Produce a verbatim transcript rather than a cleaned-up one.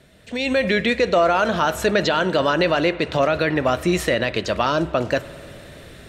कश्मीर में ड्यूटी के दौरान हादसे में जान गंवाने वाले पिथौरागढ़ निवासी सेना के जवान पंकज